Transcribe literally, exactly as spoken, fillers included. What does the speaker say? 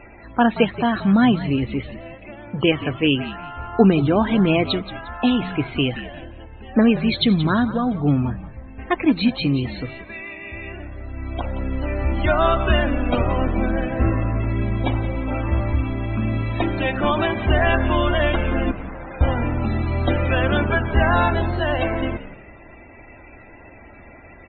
para acertar mais vezes. Dessa vez, o melhor remédio é esquecer. Não existe mágoa alguma. Acredite nisso. Te comencé por el, pero empecé a necesitar.